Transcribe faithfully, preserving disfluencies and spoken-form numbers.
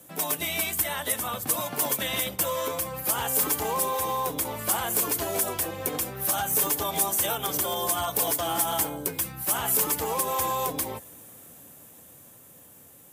Polícia leva os documentos. Faço como, faço como, faço como se eu não estou a roubar. Faço como.